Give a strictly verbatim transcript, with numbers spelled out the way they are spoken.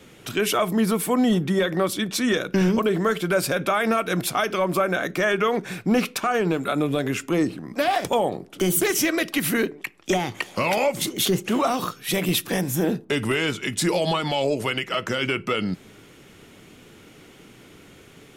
Trisch auf Misophonie diagnostiziert. Mhm. Und ich möchte, dass Herr Deinhardt im Zeitraum seiner Erkältung nicht teilnimmt an unseren Gesprächen. Nee. Punkt. Das bisschen Mitgefühl. Ja. Hör auf! Du auch, Jackie Sprenzel? Ich weiß, ich zieh auch mal hoch, wenn ich erkältet bin.